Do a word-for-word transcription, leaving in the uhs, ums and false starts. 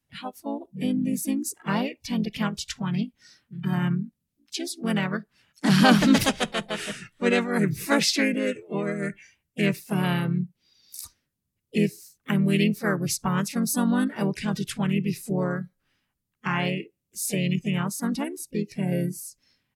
helpful in these things. I tend to count to twenty, um, just whenever. Um, whenever I'm frustrated, or if um, if I'm waiting for a response from someone, I will count to twenty before I say anything else sometimes, because